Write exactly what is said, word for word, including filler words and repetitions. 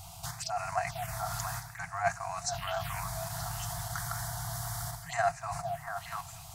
started to make hopefully good records and um, yeah, I feel, yeah, I feel